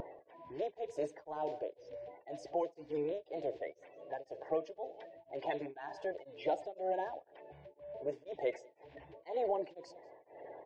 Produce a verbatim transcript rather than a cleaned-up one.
VPix is cloud-based and sports a unique interface that is approachable and can be mastered in just under an hour. With VPix, anyone can explore